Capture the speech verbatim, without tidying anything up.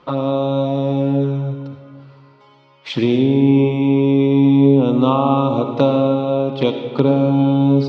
श्री अनाहत चक्र